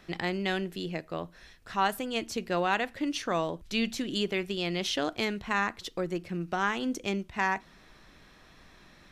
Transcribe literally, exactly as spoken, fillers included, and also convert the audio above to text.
an unknown vehicle, causing it to go out of control due to either the initial impact or the combined impact.